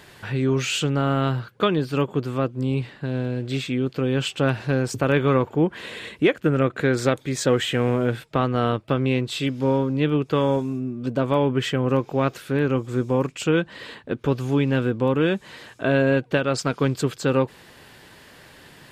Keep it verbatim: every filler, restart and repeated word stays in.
Już na koniec roku dwa dni, dziś i jutro jeszcze starego roku. Jak ten rok zapisał się w Pana pamięci? Bo nie był to, wydawałoby się, rok łatwy, rok wyborczy, podwójne wybory. Teraz na końcówce roku